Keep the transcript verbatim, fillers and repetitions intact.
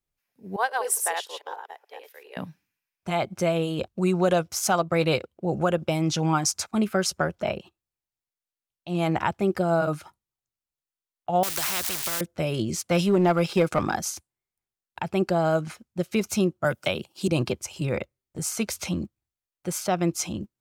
What was special about that day for you? That day, we would have celebrated what would have been Juwan's twenty-first birthday. And I think of all the happy birthdays that he would never hear from us. I think of the fifteenth birthday, he didn't get to hear it. The sixteenth, the seventeenth,